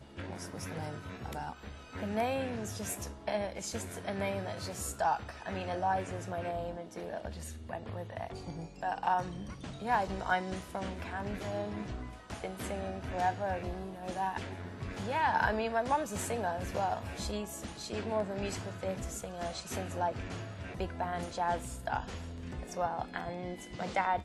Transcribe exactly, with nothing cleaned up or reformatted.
What's, what's the name about? The name is just, uh, it's just a name that's just stuck. I mean, Eliza's my name and Doolittle just went with it. Mm-hmm. But um, yeah, I'm, I'm from Camden, been singing forever, I mean, you know that. Yeah, I mean, my mum's a singer as well. She's, she's more of a musical theatre singer. She sings like big band jazz stuff as well. And my dad